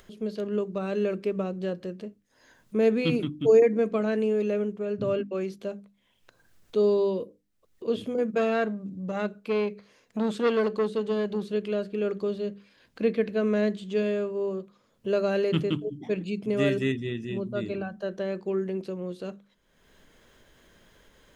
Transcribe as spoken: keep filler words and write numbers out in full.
उसमें सब लोग बाहर लड़के भाग जाते थे। मैं भी कोएड में पढ़ा नहीं हूँ, इलेवन ट्वेल्थ ऑल बॉयज था। तो उसमें बाहर भाग के दूसरे लड़कों से जो है, दूसरे क्लास के लड़कों से क्रिकेट का मैच जो है वो लगा लेते थे। फिर जीतने जी वाला जी जी जी समोसा जी। खिलाता था, कोल्ड ड्रिंक समोसा।